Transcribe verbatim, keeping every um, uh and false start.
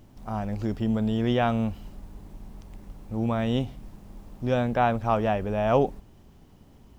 อ่านหนังสือพิมพ์วันนี้หรือยังรู้ไหมเรื่องการเป็นข่าวใหญ่ไปแล้ว